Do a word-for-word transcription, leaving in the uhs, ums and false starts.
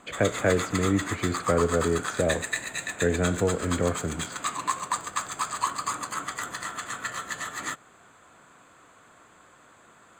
Peptides may be produced by the body itself, for example, endorphins.